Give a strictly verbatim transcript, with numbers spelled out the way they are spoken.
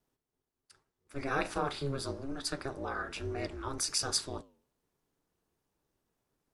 The guy thought he was a lunatic at large and made an unsuccessful